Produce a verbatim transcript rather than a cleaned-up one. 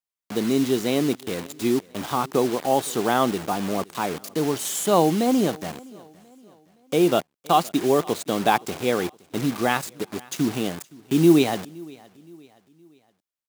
The ninjas and the kids, Duke and Hako, were all surrounded by more pirates. There were so many of them. Ava tossed the Oracle Stone back to Harry, and he grasped it with two hands. He knew he had